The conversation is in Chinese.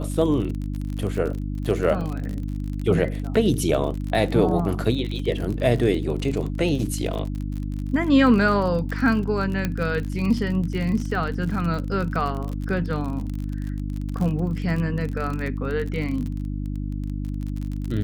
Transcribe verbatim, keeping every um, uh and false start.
氛，就是就是就是背景，哎，对、哦、我们可以理解成，哎，对，有这种背景。那你有没有看过那个惊声尖笑，就他们恶搞各种恐怖片的那个美国的电影？嗯